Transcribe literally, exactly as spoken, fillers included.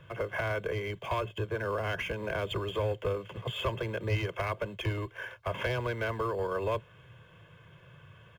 have had a positive interaction as a result of something that may have happened to a family member or a loved